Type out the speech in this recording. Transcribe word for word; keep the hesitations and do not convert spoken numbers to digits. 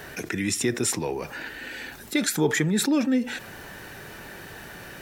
Как перевести это слово? Текст, в общем, несложный.